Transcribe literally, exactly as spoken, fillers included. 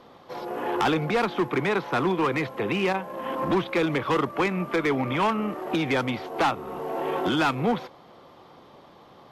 Al enviar su primer saludo en este día, busca el mejor puente de unión y de amistad, la música.